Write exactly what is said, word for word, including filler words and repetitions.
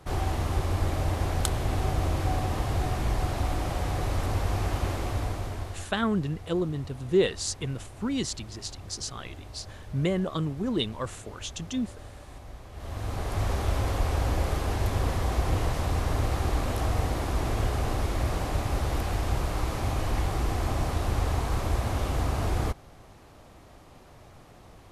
Found an element of this in the freest existing societies. Men unwilling are forced to do things.